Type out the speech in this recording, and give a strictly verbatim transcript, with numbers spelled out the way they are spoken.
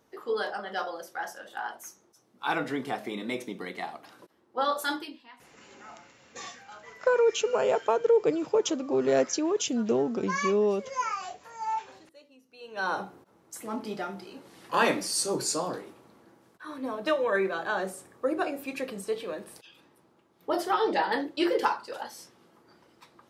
Cool it on the double espresso shots. I don't drink caffeine, it makes me break out. Well, something has to be wrong. Короче, моя подруга не хочет гулять и очень долго идет. He's being uh, slumpty dumpty. I am so sorry. Oh no, don't worry about us. Worry about your future constituents. What's wrong, John? You can talk to us.